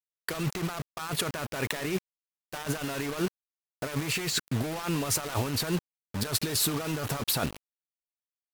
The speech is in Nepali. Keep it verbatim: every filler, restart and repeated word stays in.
कम्तीमा पाँचवटा तरकारी, ताजा नरिवल र विशेष गोवान मसला हुन्छन् जसले सुगन्ध थप्छन्।